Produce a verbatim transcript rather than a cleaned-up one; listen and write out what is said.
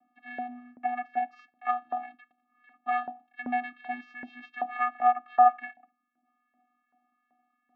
benefits outlined. But in many cases, you still have out-of-pocket